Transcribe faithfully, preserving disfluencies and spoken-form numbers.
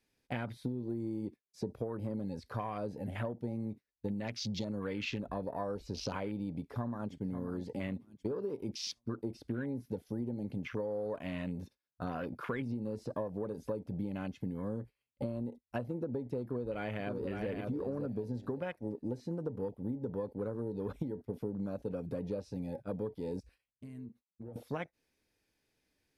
absolutely support him and his cause and helping the next generation of our society become entrepreneurs and be able to exp- experience the freedom and control and uh, craziness of what it's like to be an entrepreneur. And I think the big takeaway that I have is that if you own a business, go back, listen to the book, read the book, whatever the way your preferred method of digesting a, a book is, and reflect